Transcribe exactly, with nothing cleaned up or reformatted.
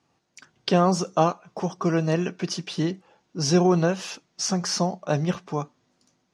quinze A cours Colonel Petitpied, zéro neuf, cinq cents à Mirepoix